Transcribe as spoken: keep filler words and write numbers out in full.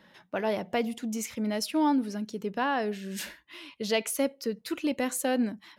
Bah, alors il y a pas du tout de discrimination, hein, ne vous inquiétez pas, heu, je je j'accepte toutes les personnes,